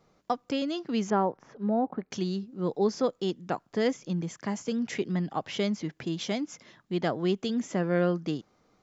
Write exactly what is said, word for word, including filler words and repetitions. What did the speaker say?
Obtaining results more quickly will also aid doctors in discussing treatment options with patients without waiting several day